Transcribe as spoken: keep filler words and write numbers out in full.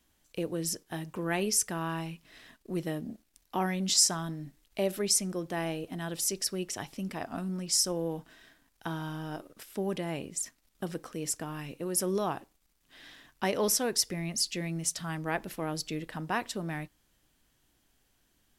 It was a grey sky with an orange sun every single day. And out of six weeks, I think I only saw uh, four days of a clear sky. It was a lot. I also experienced during this time, right before I was due to come back to America,